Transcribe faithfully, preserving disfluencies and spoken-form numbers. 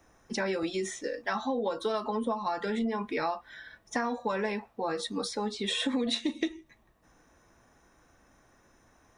比较有意思。然后我做的工作好像都是那种比较脏活累活，什么搜集数据。